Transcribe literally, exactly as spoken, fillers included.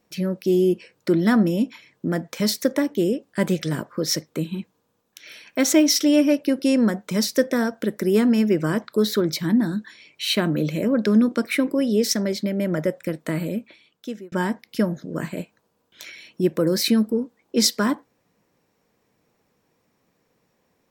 विधियों की तुलना में मध्यस्थता के अधिक लाभ हो सकते हैं। ऐसा इसलिए है क्योंकि मध्यस्थता प्रक्रिया में विवाद को सुलझाना शामिल है और दोनों पक्षों को ये समझने में मदद करता है कि विवाद क्यों हुआ है। ये पड़ोसियों को इस बात